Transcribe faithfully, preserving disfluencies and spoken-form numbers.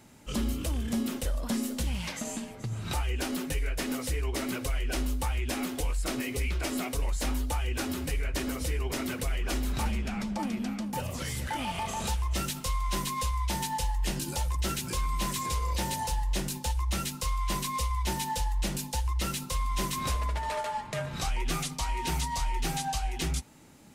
Un, dos, tres. Baila, negra de trasero grande, baila, baila, goza, negrita sabrosa, baila, negra de trasero grande, baila, baila, baila. Un, dos, tres.